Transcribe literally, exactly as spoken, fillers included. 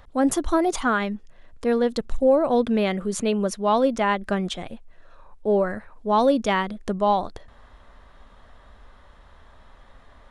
Once upon a time, there lived a poor old man whose name was Wali Dad Gunjay, or Wali Dad the Bald.